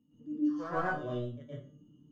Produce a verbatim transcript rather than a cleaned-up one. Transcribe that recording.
traveling